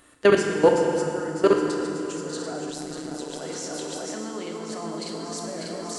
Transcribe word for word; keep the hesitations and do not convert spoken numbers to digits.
There was the wolf.